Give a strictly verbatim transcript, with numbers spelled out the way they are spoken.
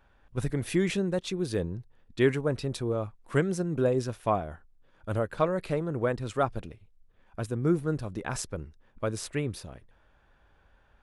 With the confusion that she was in, Deirdre went into a crimson blaze of fire, and her colour came and went as rapidly as the movement of the aspen by the stream side.